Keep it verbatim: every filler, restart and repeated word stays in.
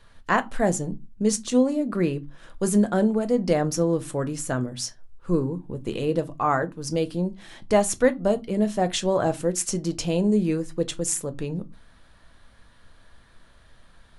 At present, Miss Julia Grebe was an unwedded damsel of forty summers, who, with the aid of art, was making desperate but ineffectual efforts to detain the youth which was slipping